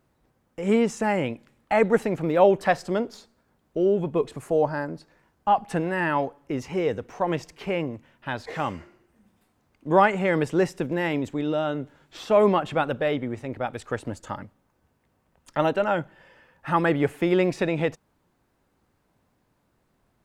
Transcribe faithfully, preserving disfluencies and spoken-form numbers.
He's saying everything from the Old Testament, all the books beforehand, up to now is here. The promised king has come. Right here in this list of names, we learn so much about the baby we think about this Christmas time. And I don't know how maybe you're feeling sitting here